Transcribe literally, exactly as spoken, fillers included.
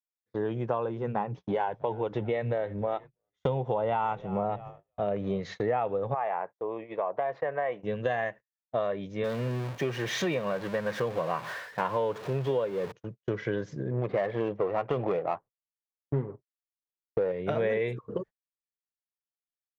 是遇到了一些难题呀，包括这边的什么生活呀、什么呃饮食呀、文化呀都遇到，但是现在已经在呃已经就是适应了这边的生活了，然后工作也就是目前是走向正轨了。嗯，对，因为。